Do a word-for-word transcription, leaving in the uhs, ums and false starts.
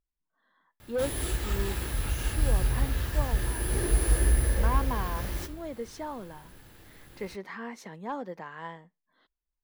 也许是我看错了。妈妈欣慰地笑了，这是她想要的答案。